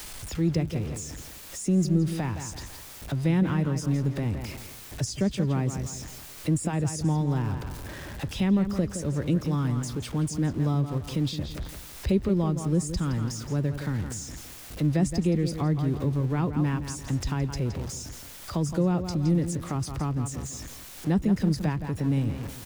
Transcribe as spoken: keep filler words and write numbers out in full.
Three decades. Scenes move fast. A van idles near the bank. A stretcher rises. Inside a small lab. A camera clicks over ink lines which once meant love or kinship. Paper logs list times, weather currents. Investigators argue over route maps and tide tables. Calls go out to units across provinces. Nothing comes back with a name.